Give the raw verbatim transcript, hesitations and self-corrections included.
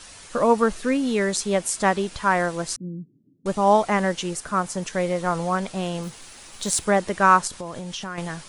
For over three years he had studied tirelessly, with all energies concentrated on one aim, to spread the gospel in China.